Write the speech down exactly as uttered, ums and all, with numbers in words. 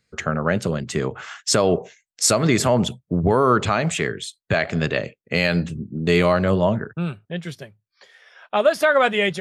turn a rental into. So some of these homes were timeshares back in the day, and they are no longer. Hmm, interesting. Uh, let's talk about the H